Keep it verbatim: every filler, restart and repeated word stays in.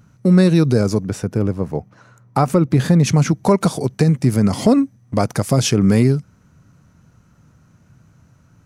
ומאיר יודע זאת בסתר לבבו. אף על פי כן יש משהו כל כך אותנטי ונכון בהתקפה של מאיר